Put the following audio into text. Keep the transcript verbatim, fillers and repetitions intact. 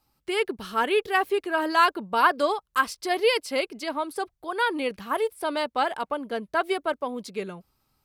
तेक भारी ट्रैफिक रहलाक बादो आश्चर्ये छैक जे हमसभ कोना निर्धारित समय पर अपन गन्तव्य पर पहुँचि गेलहुँ।